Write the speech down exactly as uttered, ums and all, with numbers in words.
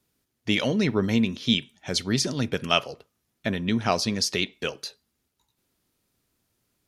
The only remaining heap has recently been leveled, and a new housing estate built.